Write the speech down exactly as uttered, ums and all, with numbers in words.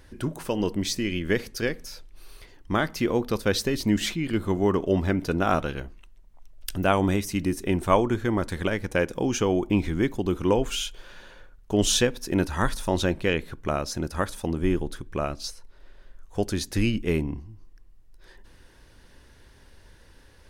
het doek van dat mysterie wegtrekt, maakt hij ook dat wij steeds nieuwsgieriger worden om hem te naderen. En daarom heeft hij dit eenvoudige, maar tegelijkertijd o zo ingewikkelde geloofsconcept in het hart van zijn kerk geplaatst, in het hart van de wereld geplaatst. God is drie-een.